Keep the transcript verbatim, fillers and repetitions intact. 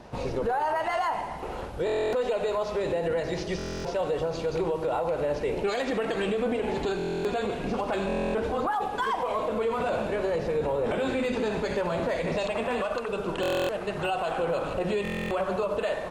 No, no, no, no. Because you have a bit more spirit than the rest. You, you yourself that she was a good worker. I would have let her stay. No, Alex, berarti I've never been a hotel. Well done! I've never been into the spectrum. In fact, in the second time, I told her the truth. And then the last I told her. Have you what happened to after that?